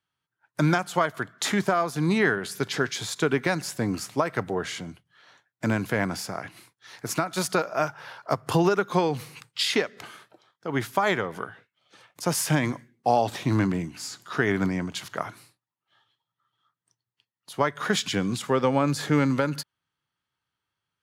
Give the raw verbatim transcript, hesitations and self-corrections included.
And that's why for two thousand years, the church has stood against things like abortion and infanticide. It's not just a, a, a political chip that we fight over. It's us saying all human beings created in the image of God. It's why Christians were the ones who invented